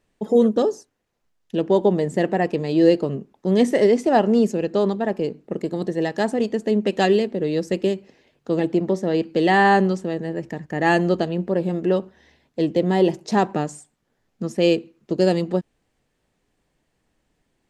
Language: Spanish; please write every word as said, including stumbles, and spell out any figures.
juntos, lo puedo convencer para que me ayude con, con ese, ese barniz, sobre todo, ¿no? Para que, porque como te dice, la casa ahorita está impecable, pero yo sé que con el tiempo se va a ir pelando, se va a ir descascarando. También, por ejemplo, el tema de las chapas. No sé, tú que también puedes.